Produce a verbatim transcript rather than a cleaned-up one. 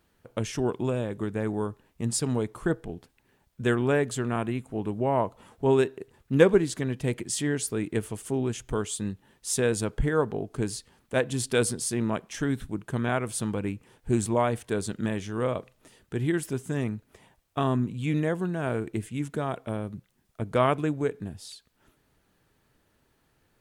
a short leg or they were in some way crippled. Their legs are not equal to walk. Well, it, nobody's going to take it seriously if a foolish person says a parable, because that just doesn't seem like truth would come out of somebody whose life doesn't measure up. But here's the thing. Um, you never know if you've got a, a godly witness